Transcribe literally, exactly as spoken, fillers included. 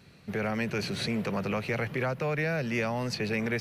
Empeoramiento de su sintomatología respiratoria, el día once ya ingresa